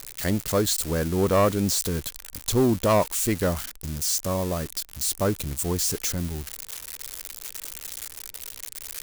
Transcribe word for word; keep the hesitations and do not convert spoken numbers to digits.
came close to where Lord Arden stood, a tall dark figure in the starlight, and spoke in a voice that trembled.